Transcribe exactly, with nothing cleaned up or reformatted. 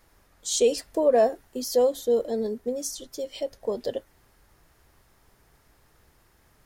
Sheikhupura is also an administrative headquarter.